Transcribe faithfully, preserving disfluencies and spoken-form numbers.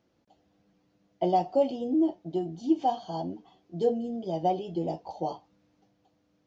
La colline de Guivarame domine la vallée de la Croix.